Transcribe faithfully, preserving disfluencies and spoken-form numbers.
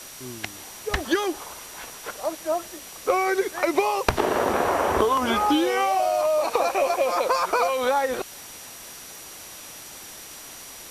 Yo! Yo! Achter, achter! Nee, niet! Hij valt! Oh, shit! Ja! Oh, rijden!